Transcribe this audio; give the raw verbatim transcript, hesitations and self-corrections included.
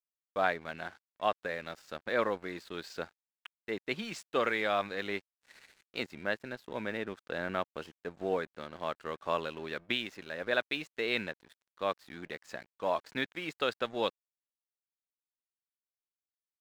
päivänä Ateenassa Euroviisuissa teitte historiaa, eli ensimmäisenä Suomen edustajana nappasitte voiton Hard Rock Hallelujah -biisillä ja vielä pisteennätys kaksi yhdeksän kaksi. Nyt viisitoista vuotta